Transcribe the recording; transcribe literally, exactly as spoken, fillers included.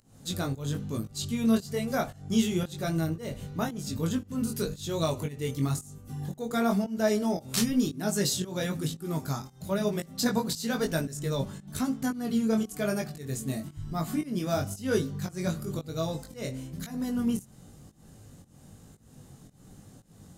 じかんごじゅっぷん、地球の自転がにじゅうよじかんなんで毎日ごじゅっぷんずつ潮が遅れていきます。ここから本題の冬になぜ潮がよく引くのか、これをめっちゃ僕調べたんですけど簡単な理由が見つからなくてですね、まあ冬には強い風が吹くことが多くて海面の水